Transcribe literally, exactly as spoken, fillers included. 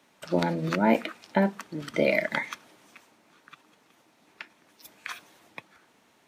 one right up there.